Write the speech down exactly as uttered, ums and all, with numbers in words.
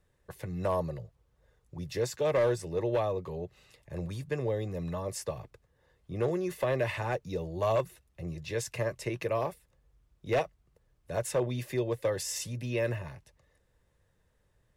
are phenomenal. We just got ours a little while ago, and we've been wearing them nonstop. You know when you find a hat you love and you just can't take it off? Yep, that's how we feel with our C D N hat.